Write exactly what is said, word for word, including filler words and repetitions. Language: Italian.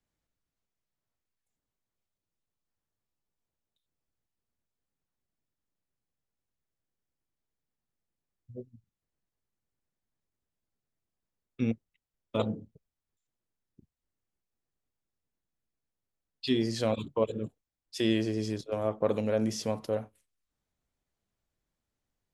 Mm, eh, Sì, sì, sono d'accordo. Sì, sì, sì, sì, sono d'accordo, un grandissimo attore.